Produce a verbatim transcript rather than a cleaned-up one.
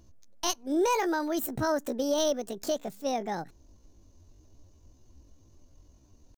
At minimum, we're supposed to be able to kick a field goal.